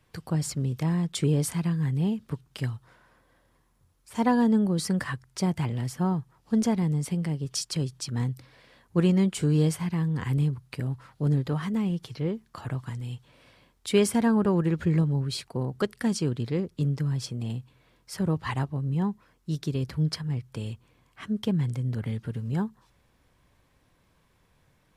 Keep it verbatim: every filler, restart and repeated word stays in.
듣고 왔습니다. 주의 사랑 안에 묶여. 살아가는 곳은 각자 달라서 혼자라는 생각에 지쳐 있지만 우리는 주의 사랑 안에 묶여 오늘도 하나의 길을 걸어가네. 주의 사랑으로 우리를 불러 모으시고 끝까지 우리를 인도하시네. 서로 바라보며 이 길에 동참할 때 함께 만든 노래를 부르며